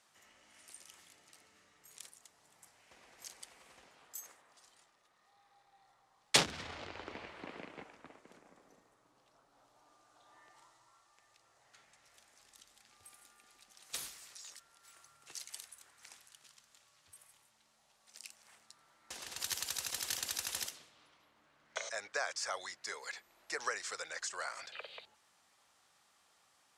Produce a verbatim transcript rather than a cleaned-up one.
And that's how we do it. Get ready for the next round.